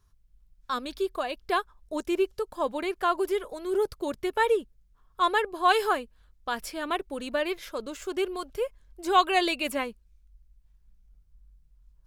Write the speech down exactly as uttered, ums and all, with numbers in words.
আমি কি কয়েকটা অতিরিক্ত খবরের কাগজের অনুরোধ করতে পারি? আমার ভয় হয় পাছে আমার পরিবারের সদস্যদের মধ্যে ঝগড়া লেগে যায়।